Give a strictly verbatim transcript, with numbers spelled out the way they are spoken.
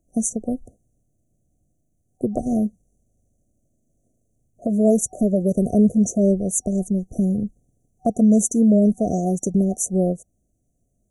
Esterbrook? Goodbye. Her voice quivered with an uncontrollable spasm of pain, but the misty, mournful eyes did not swerve.